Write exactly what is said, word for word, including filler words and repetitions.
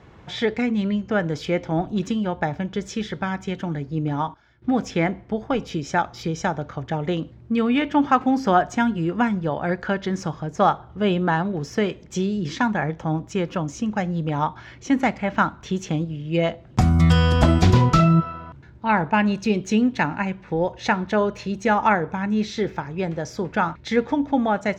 是该年龄段的学童已经有 百分之七十八 接种了疫苗，目前不会取消学校的口罩令。纽约中华公所将与万有儿科诊所合作，为满五岁及以上的儿童接种新冠疫苗，现在开放提前预约。阿尔巴尼郡警长艾普上周提交阿尔巴尼市法院的诉状，指控库莫在